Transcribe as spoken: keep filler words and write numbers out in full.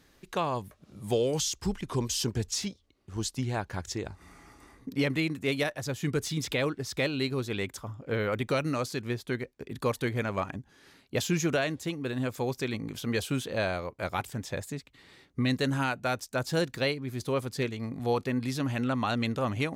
Ikke vores publikums sympati hos de her karakterer? Jamen, det er, det er, ja, altså, sympatien skal, skal ligge hos Elektra, øh, og det gør den også et, stykke, et godt stykke hen ad vejen. Jeg synes jo, der er en ting med den her forestilling, som jeg synes er, er ret fantastisk, men den har, der, der er taget et greb i historiefortællingen, hvor den ligesom handler meget mindre om hævn,